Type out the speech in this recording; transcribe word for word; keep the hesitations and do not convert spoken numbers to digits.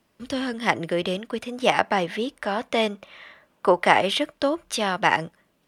Tôi hân hạnh gửi đến quý thính giả bài viết có tên Củ cải rất tốt cho bạn.